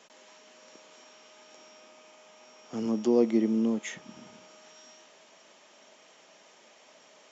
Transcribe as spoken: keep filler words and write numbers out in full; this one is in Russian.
а над лагерем ночь